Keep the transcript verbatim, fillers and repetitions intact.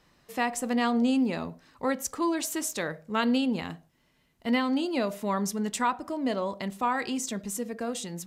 effects of an El Niño, or its cooler sister, La Niña. An El Niño forms when the tropical middle and far eastern Pacific Oceans